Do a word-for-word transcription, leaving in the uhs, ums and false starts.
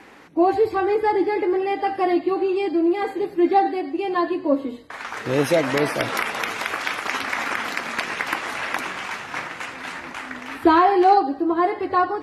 कोशिश हमेशा रिजल्ट मिलने तक करें, क्योंकि ये दुनिया सिर्फ रिजल्ट देखती है, ना कि कोशिश। बेशक बेशक। सारे लोग तुम्हारे पिता को